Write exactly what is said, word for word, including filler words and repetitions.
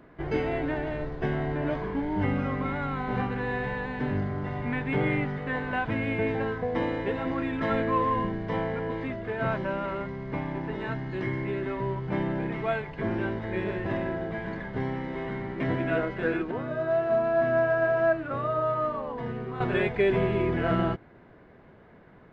Tienes, te lo juro, madre, me diste la vida del amor y luego me pusiste alas, me enseñaste el cielo, pero igual que un ángel, me cuidaste el vuelo, madre querida.